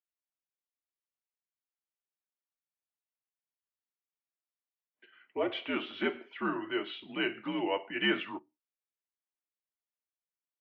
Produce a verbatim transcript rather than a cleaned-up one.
Let's just zip through this lid glue up. It is